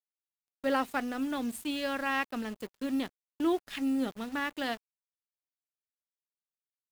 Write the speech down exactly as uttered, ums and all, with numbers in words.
เวลาฟันน้ำนมซี่แรกกำลังจะขึ้นเนี่ยลูกคันเหงือกมากๆเลย